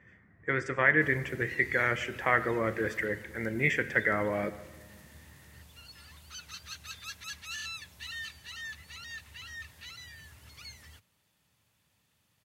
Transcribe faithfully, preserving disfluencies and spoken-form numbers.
It was divided into the Higashitagawa district and the Nishitagawa.